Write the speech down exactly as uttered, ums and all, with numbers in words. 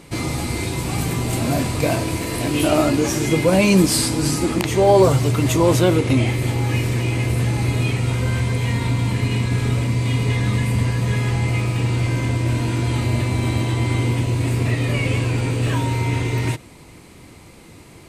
Like that. And uh, this is the brains. This is the controller that controls everything.